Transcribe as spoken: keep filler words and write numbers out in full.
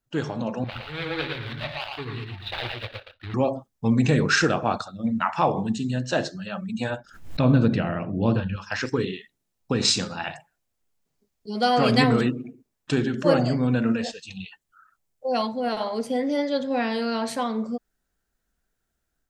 对好闹钟，因为为了明天发会有一种下一步的，比如说我们明天有事的话，可能哪怕我们今天再怎么样，明天到那个点儿，我感觉还是会会醒来。有道理。不知道你有没有？但我觉得对对，不知道你有会没有那种类似的经历？会啊会啊，我前天就突然又要上课。